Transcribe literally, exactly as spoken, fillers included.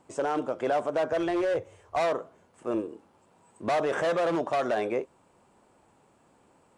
इस्लाम का किला फतह कर लेंगे और बाब खैबर हम उखाड़ लाएंगे।